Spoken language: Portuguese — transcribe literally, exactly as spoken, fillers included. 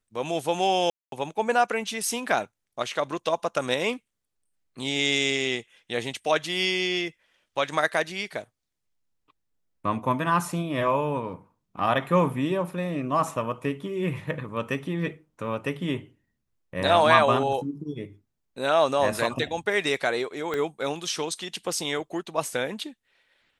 Vamos, vamos, vamos combinar pra gente ir sim, cara. Acho que a Bru topa também. E, e a gente pode, pode marcar de ir, cara. Vamos combinar sim. Eu, a hora que eu vi, eu falei, nossa, vou ter que, vou ter que, vou ter que ir. É Não, uma é, banda o. assim que Não, não, é só não tem como perder, cara. Eu, eu, eu, é um dos shows que, tipo assim, eu curto bastante.